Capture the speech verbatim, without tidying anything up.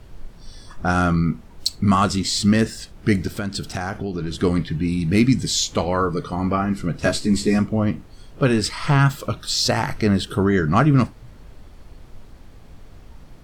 Um, Mozzie Smith, big defensive tackle that is going to be maybe the star of the combine from a testing standpoint, but is half a sack in his career, not even a